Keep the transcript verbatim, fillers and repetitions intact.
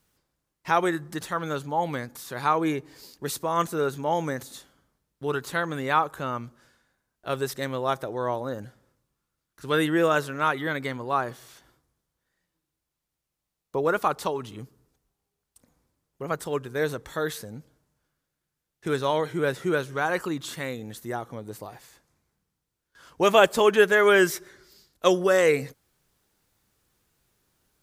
How we determine those moments, or how we respond to those moments, will determine the outcome of this game of life that we're all in. Because whether you realize it or not, you're in a game of life. But what if I told you, what if I told you there's a person who has, all, who has, who has radically changed the outcome of this life? What if I told you that there was a way